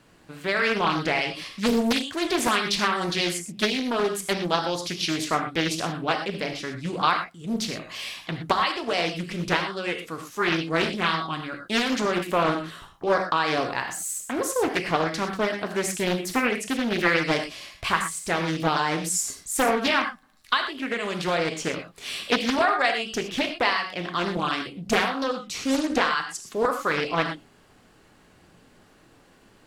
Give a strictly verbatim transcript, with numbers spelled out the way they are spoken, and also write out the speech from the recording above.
Very long day, uniquely designed challenges, game modes, and levels to choose from based on what adventure you are into. And by the way, you can download it for free right now on your Android phone or iOS. I also like the color template of this game. It's very, it's giving me very like pastel-y vibes. So yeah, I think you're going to enjoy it too. If you are ready to kick back and unwind, download Two Dots for free on